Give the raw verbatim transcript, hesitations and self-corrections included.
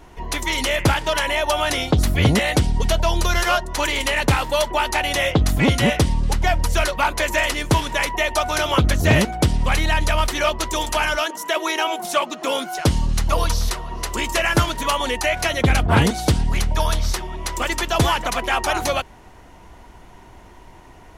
Fine katona ne wamani fine utoto nguru not puri ne na kago kwa karine fine uke solo bampeze ni mfuta ite kwa kuno mampeze kwa dilanja mafiro kutumfana lonchi te wina mkusho kutumcha dosh witera no mutima munete kanye kara punch we don't kwa dipita mwata pata pari fwe